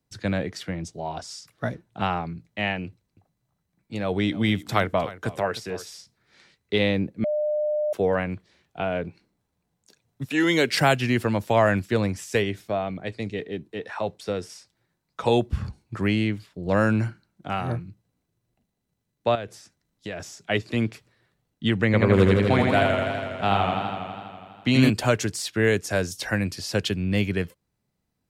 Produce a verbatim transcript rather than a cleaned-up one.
is going to experience loss. Right. Um, and, you know, we, you know, we've we, talked about talked catharsis, catharsis in before, and uh, viewing a tragedy from afar and feeling safe. Um, I think it, it, it helps us cope, grieve, learn. Um, yeah. But yes, I think you bring up a really good point that uh, being in touch with spirits has turned into such a negative